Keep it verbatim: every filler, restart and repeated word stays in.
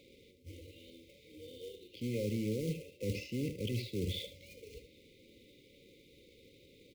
Kia Rio такси ресурс.